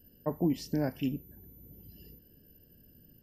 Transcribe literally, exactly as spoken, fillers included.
A couche, c'était la Philippe.